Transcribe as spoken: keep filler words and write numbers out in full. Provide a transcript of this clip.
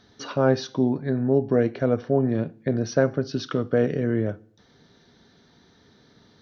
High School in Millbrae, California, in the San Francisco Bay Area.